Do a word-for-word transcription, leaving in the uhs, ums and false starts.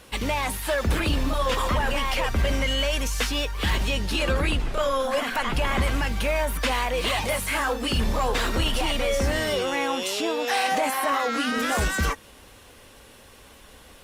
Nasser Primo, while we copping the latest shit, you get a repo. If I got it, my girls got it. That's how we roll. We keep it hood around you. That's all we know.